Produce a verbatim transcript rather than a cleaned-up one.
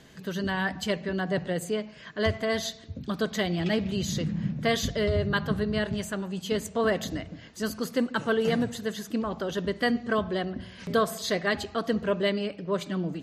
którzy na, cierpią na depresję, ale też otoczenia, najbliższych. Też y, ma to wymiar niesamowicie społeczny. W związku z tym apelujemy przede wszystkim o to, żeby ten problem dostrzegać, o tym problemie głośno mówić.